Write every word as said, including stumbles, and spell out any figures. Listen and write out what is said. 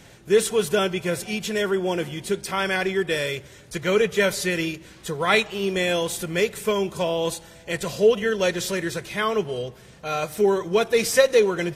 This was done because each and every one of you took time out of your day to go to Jeff City, to write emails, to make phone calls, and to hold your legislators accountable uh, for what they said they were going to do.